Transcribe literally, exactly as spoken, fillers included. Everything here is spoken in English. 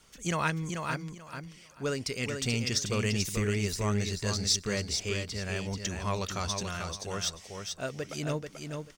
You know, I'm, you know, I'm, you know, I'm willing to entertain just about any theory as long as it doesn't spread hate, and I won't do Holocaust denial, of course. Uh, but you know, but you know.